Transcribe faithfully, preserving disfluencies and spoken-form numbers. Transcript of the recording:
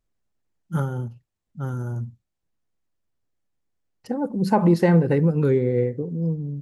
à, à, chắc là cũng sắp đi xem để thấy mọi người cũng